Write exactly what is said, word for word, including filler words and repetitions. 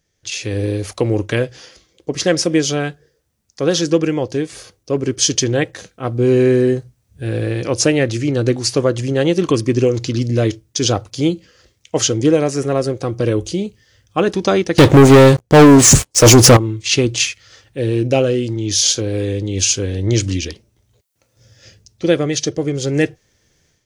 w komórkę. Pomyślałem sobie, że to też jest dobry motyw, dobry przyczynek, aby e, oceniać wina, degustować wina nie tylko z Biedronki, Lidla czy Żabki. Owszem, wiele razy znalazłem tam perełki, ale tutaj, tak jak mówię, połów zarzucam w sieć e, dalej niż, e, niż, e, niż bliżej. Tutaj Wam jeszcze powiem, że net